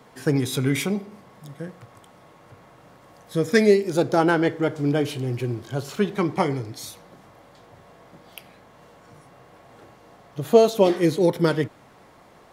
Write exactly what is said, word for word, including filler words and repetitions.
Thingy solution. Okay. So Thingy is a dynamic recommendation engine. It has three components. The first one is automatic